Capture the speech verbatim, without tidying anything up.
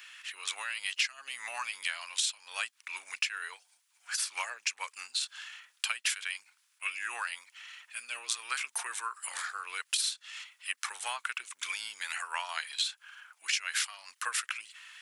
She was wearing a charming morning gown of some light blue material, with large buttons, tight-fitting, alluring, and there was a little quiver on her lips, a provocative gleam in her eyes, which I found perfectly